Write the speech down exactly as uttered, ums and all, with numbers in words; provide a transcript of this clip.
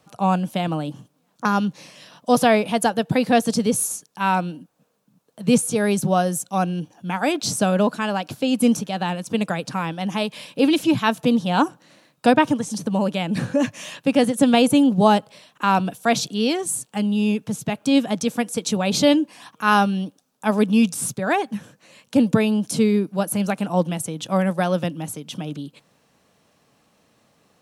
on family. Um, also, heads up, the precursor to this um, this series was on marriage, so it all kind of like feeds in together, and it's been a great time. And hey, even if you have been here, go back and listen to them all again because it's amazing what um, fresh ears, a new perspective, a different situation, um, a renewed spirit can bring to what seems like an old message or an irrelevant message maybe.